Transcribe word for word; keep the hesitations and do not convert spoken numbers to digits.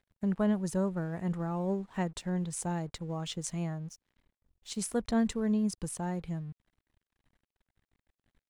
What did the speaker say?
and when it was over and Raoul had turned aside to wash his hands, she slipped onto her knees beside him.